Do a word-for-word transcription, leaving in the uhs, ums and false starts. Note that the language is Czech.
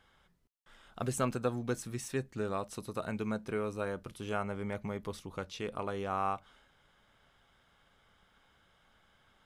Abys nám teda vůbec vysvětlila, co to ta endometrioza je, protože já nevím, jak moji posluchači, ale já